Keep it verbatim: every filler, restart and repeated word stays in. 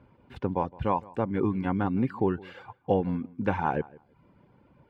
var att prata med unga människor om det här